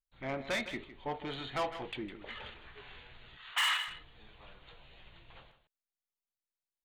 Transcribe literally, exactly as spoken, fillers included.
And thank you. Hope this is helpful to you.